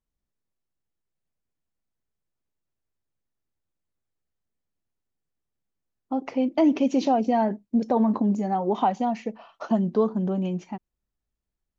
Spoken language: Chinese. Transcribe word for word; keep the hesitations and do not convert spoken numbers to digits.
OK，那你可以介绍一下《盗梦空间》啊？我好像是很多很多年前。